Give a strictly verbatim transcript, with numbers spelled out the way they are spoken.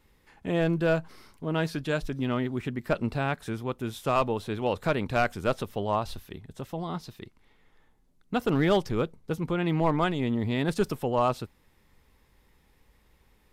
And uh, when I suggested, you know, we should be cutting taxes, what does Szabo say? Well, cutting taxes, that's a philosophy. It's a philosophy. Nothing real to it. Doesn't put any more money in your hand. It's just a philosophy.